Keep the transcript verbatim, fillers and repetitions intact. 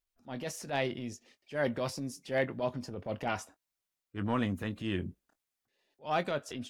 My guest today is Jared Gossens. Jared, welcome to the podcast. Good morning. Thank you. Well, I got introduced